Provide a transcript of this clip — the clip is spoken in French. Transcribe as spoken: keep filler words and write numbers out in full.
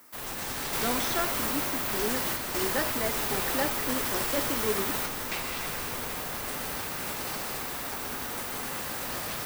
Dans chaque discipline, les athlètes sont classés en catégories